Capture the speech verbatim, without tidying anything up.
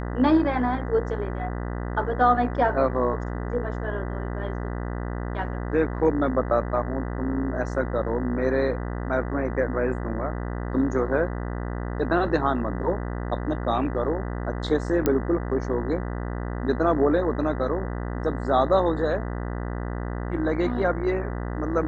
नहीं रहना है तो वो चले जाए। अब बताओ मैं क्या करूं? मुझे मशवरा दो, एडवाइस दो, क्या करूं? देखो मैं बताता हूँ, तुम ऐसा करो, मेरे मैं तुम्हें एक एडवाइस दूंगा, तुम जो है इतना ध्यान मत दो, अपना काम करो अच्छे से, बिल्कुल खुश होगे, जितना बोले उतना करो। जब ज्यादा हो जाए कि लगे कि अब ये मतलब